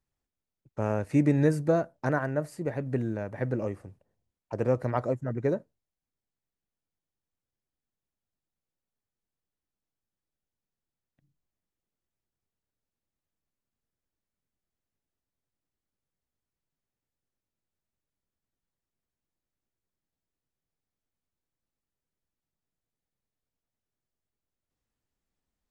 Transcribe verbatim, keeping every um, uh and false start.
ففي بالنسبه انا عن نفسي بحب ال... بحب الايفون. حضرتك كان معاك ايفون قبل كده؟